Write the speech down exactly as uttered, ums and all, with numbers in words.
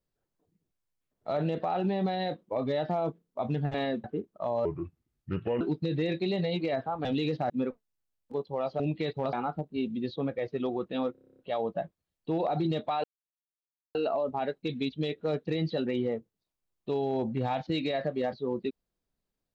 अ, नेपाल में मैं गया था अपने फैमिली और और नेपाल उतने देर के लिए नहीं गया था फैमिली के साथ। मेरे को थोड़ा सा घूम के थोड़ा सा आना था कि विदेशों में कैसे लोग होते हैं और क्या होता है। तो अभी नेपाल और भारत के बीच में एक ट्रेन चल रही है, तो बिहार से ही गया था, बिहार से होते